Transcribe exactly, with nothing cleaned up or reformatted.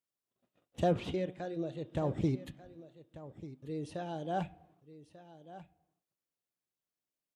تفسير كلمة التوحيد. رسالة